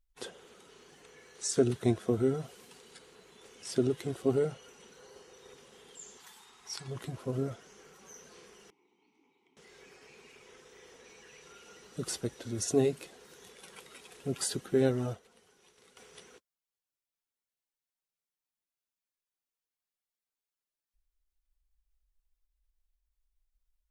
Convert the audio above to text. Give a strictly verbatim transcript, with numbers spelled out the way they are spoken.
Still looking for her. Still looking for her. Still looking for her. Looks back to the snake. Looks to Clara.